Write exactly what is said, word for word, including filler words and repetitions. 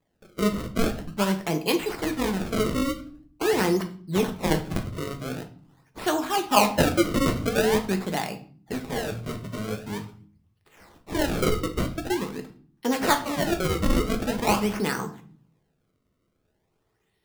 It's both an interesting conversation and useful. So, hi Paul, what are you for today? Hey Paul, and I cut the progress now.